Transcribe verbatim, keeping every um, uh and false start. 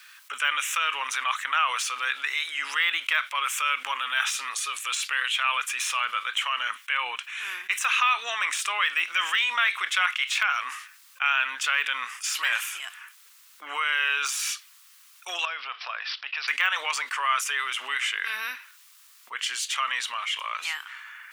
But then the third one's in Okinawa, so they, they, you really get by the third one an essence of the spirituality side that they're trying to build. Mm. It's a heartwarming story. The, the remake with Jackie Chan and Jaden Smith yeah. was all over the place, because again, it wasn't karate, it was wushu, mm-hmm. which is Chinese martial arts. Yeah.